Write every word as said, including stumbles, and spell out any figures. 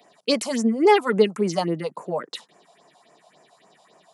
It has never been presented at court.